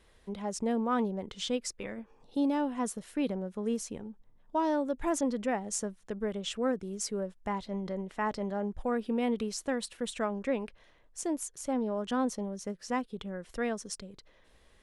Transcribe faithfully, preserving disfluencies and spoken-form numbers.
and has no monument to Shakespeare, he now has the freedom of Elysium, while the present address of the British worthies who have battened and fattened on poor humanity's thirst for strong drink since Samuel Johnson was executor of Thrale's estate,